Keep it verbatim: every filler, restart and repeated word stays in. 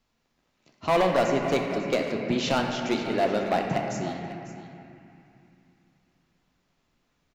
How long does it take to get to Bishan Street eleven by taxi?